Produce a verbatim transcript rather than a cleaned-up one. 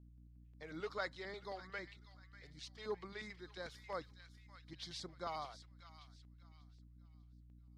and it look like you ain't gonna make it, and you still believe that that's for you, get you some God.